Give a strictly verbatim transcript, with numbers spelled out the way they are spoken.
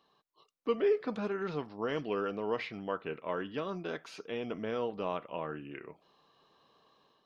The main competitors of Rambler in the Russian market are Yandex and Mail dot R U.